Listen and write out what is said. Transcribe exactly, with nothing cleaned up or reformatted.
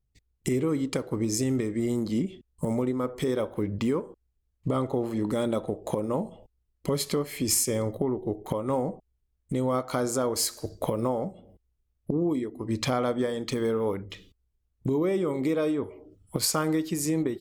era oyita ku bizimbe bingi omuli Mapeera ku ddyo, Bank of Uganda ku kkono, Post Office enkulu ku kkono ne Workers House ku kkono, wuuyo ku bitaala bya Entebbe Road. Bwe weeyongerayo osanga ekizimbe